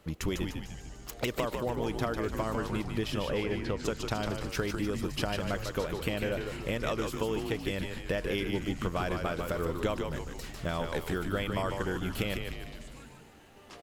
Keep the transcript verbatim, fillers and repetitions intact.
He tweeted, if our formerly targeted farmers need additional aid until such time as the trade deals with China, Mexico, and Canada and others fully kick in, that aid will be provided by the federal government. Now, if you're a grain marketer, you can't